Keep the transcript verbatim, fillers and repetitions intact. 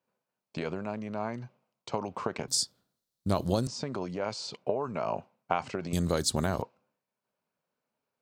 The other ninety-nine, total crickets. Not one single yes or no after the invites went out.